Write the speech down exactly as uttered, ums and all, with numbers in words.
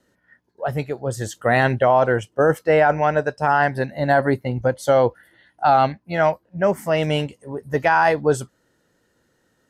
I think it was his granddaughter's birthday on one of the times and, and everything. But so, um, you know, no flaming. The guy was